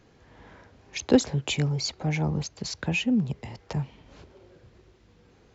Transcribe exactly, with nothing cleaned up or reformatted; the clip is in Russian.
что случилось пожалуйста скажи мне это